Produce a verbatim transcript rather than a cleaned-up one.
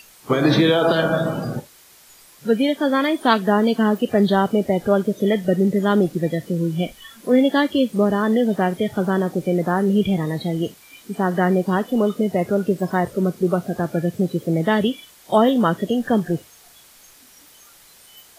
Manage किया जाता है। वजीर खजाना इसाक डार ने कहा कि पंजाब में पेट्रोल की किल्लत बदइंतजामी की वजह से हुई है। उन्होंने कहा कि इस बहरान में वजारत खजाना को जिम्मेदार नहीं ठहराना चाहिए। इसाक डार ने कहा कि मुल्क में पेट्रोल के ज़खायर को मतलूबा सतह पर रखने की जिम्मेदारी ऑयल मार्केटिंग कंपनी